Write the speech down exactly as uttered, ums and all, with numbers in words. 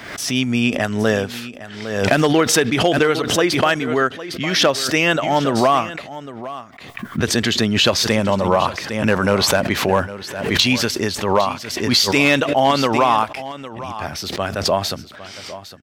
see me and live. And the Lord said, behold, there is a place by me where you shall stand on the rock. That's interesting. You shall stand on the rock. I never noticed that before. Jesus is the rock. We stand on the rock, and he passes by. That's awesome.